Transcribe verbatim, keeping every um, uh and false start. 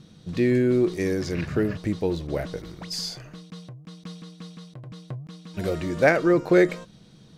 do is improve people's weapons. I'm gonna go do that real quick.